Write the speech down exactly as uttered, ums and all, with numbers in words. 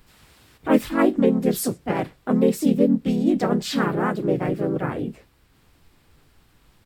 Roedd rhaid mynd i'r swper, ond wnes i ddim byd ond siarad, meddai fy wraig.